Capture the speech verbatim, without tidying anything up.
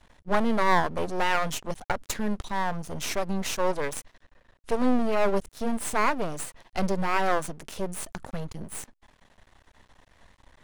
One and all, they lounged with upturned palms and shrugging shoulders, filling the air with quien sabes and denials of the kid's acquaintance.